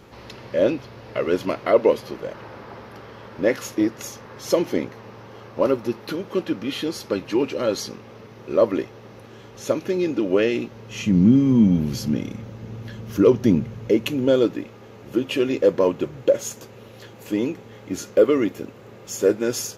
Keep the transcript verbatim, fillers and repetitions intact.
And I raise my eyebrows to that. Next, it's Something, one of the two contributions by George Harrison. Lovely. Something in the way she moves me. Floating, aching melody, virtually about the best thing he's ever written. Sadness